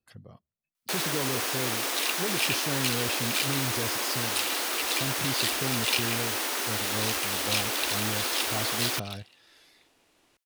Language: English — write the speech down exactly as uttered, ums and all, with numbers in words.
Okay, but just to go a little further, what the Shoshone narration means as it sounds. Some piece of film material, whether rope or a belt, unless possibly tie,